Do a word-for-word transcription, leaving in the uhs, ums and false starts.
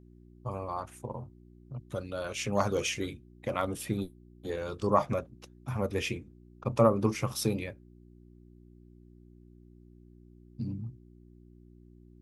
اه عارفه. كان ألفين وواحد وعشرين كان عامل فيه دور احمد احمد لاشين. كان طالع بدور شخصين يعني. مم.